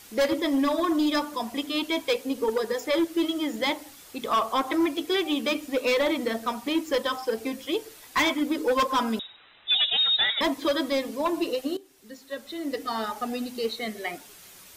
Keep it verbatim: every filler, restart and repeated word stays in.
there is a no need of complicated technique over the self-healing is that it automatically detects the error in the complete set of circuitry and it will be overcoming. And so that there won't be any disruption in the communication line.